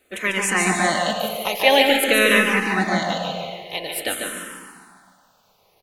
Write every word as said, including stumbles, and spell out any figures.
I'm trying to say, but I feel like it's good, I'm happy with it, and it's done.